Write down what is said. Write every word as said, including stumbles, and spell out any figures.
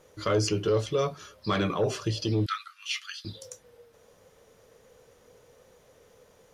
Kreisel-Dörfler meinen aufrichtigen Dank aussprechen.